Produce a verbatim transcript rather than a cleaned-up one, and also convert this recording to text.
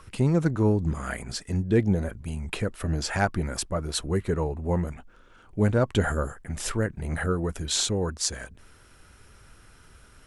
The king of the gold mines, indignant at being kept from his happiness by this wicked old woman, went up to her and, threatening her with his sword, said,